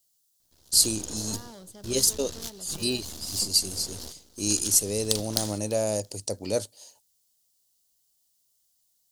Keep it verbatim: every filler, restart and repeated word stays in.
Sí, Ah, o sea, y, y apropiarse esto, toda la sí, escena. sí, sí, sí, sí. Y, y se ve de una manera espectacular.